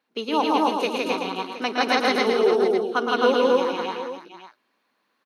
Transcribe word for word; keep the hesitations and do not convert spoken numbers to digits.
ปีที่หก ปีที่เจ็ด เจ็ด อย่างเงี้ยมันก็จะมีรูพอมีรูอย่างเงี้ย